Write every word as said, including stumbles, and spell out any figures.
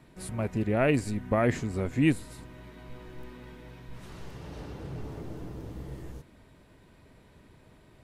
Os materiais e baixos avisos.